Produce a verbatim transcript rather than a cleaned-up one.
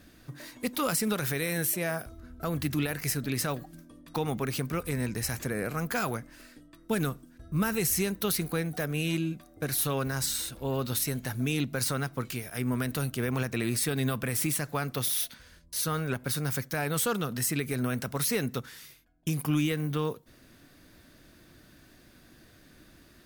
Esto haciendo referencia a un titular que se ha utilizado como, por ejemplo, en el desastre de Rancagua. Bueno, más de ciento cincuenta mil personas o doscientas mil personas, porque hay momentos en que vemos la televisión y no precisa cuántos son las personas afectadas en Osorno, decirle que el noventa por ciento, incluyendo